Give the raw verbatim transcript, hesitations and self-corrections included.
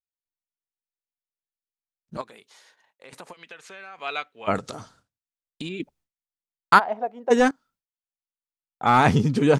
Ok. Esta fue mi tercera, va la cuarta. Y. Ah, ¿es la quinta ya? Ay, yo ya.